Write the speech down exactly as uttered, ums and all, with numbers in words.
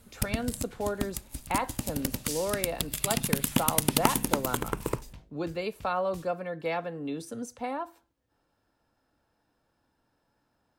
trans supporters Atkins, Gloria, and Fletcher solve that dilemma? Would they follow Governor Gavin Newsom's path?